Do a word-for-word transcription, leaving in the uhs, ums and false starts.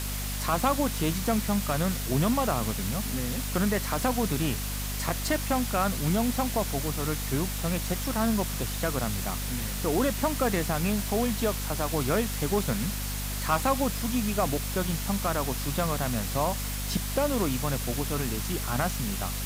자사고 재지정 평가는 오 년마다 하거든요. 네. 그런데 자사고들이 자체 평가한 운영성과 보고서를 교육청에 제출하는 것부터 시작을 합니다. 네. 올해 평가 대상인 서울지역 자사고 열세 곳은 자사고 주기기가 목적인 평가라고 주장을 하면서 집단으로 이번에 보고서를 내지 않았습니다.